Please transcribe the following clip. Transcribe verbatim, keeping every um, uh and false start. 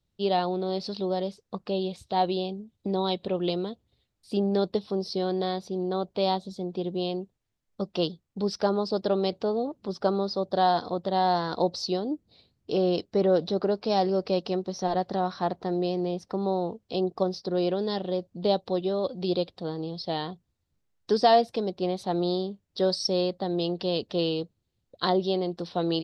ir a uno de esos lugares, ok, está bien, no hay problema. Si no te funciona, si no te hace sentir bien, ok, buscamos otro método, buscamos otra, otra opción, eh, pero yo creo que algo que hay que empezar a trabajar también es como en construir una red de apoyo directo, Dani. O sea, tú sabes que me tienes a mí, yo sé también que, que alguien en tu familia